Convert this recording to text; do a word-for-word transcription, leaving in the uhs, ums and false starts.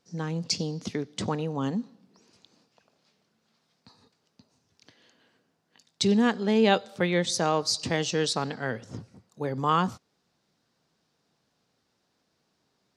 nineteen through twenty-one. Do not lay up for yourselves treasures on earth, where moth